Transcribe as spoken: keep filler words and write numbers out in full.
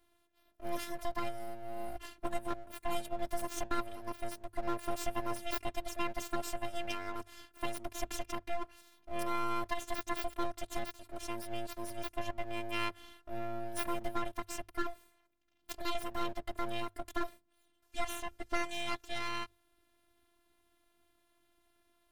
Myślę tutaj, mogę wam wkleić, bo mnie to zawsze bawi. Na Facebooku mam fałszywe nazwiska, kiedyś miałem też fałszywe imię. Facebook się przyczepił. No, to jeszcze z czasów nauczycielskich musiałem zmienić nazwisko, żeby mnie nie um, znajdowali tak szybko. No i zadałem to pytanie jako kto? Pierwsze pytanie jakie?